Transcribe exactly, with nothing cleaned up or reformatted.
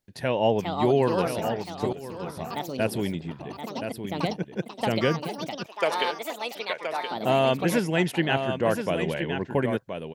Tell all of tell your listeners. All of your listeners. That's what, That's what we need you to do. That's what we need you to do. Sound good? Sounds good. This is Lamestream After Dark, by the way. Um, this is Lamestream After Dark, by the way. We're recording this, by the way.